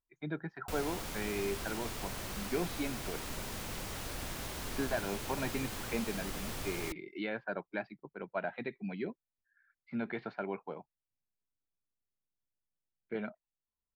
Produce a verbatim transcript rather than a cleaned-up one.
Siento que ese juego, eh, salvo Fortnite, yo siento esto. Claro, Fortnite tiene su gente en algunos que ya es a lo clásico, pero para gente como yo, siento que esto salvó el juego. Pero